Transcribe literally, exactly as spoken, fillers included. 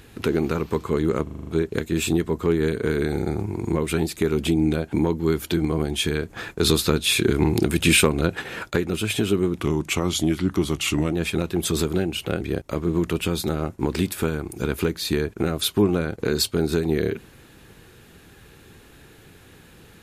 ten dar pokoju, aby jakieś niepokoje małżeńskie, rodzinne mogły w tym momencie zostać wyciszone, a jednocześnie, żeby był to czas nie tylko zatrzymania się na tym, co zewnętrzne, aby był to czas na modlitwę, refleksję, na wspólne spędzenie